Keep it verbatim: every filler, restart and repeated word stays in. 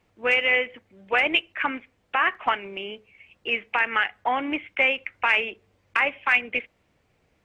Whereas when it comes back on me is by my own mistake, by I find this